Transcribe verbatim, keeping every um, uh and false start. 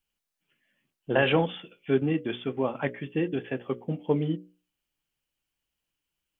L'agence venait de se voir accusée de s'être compromis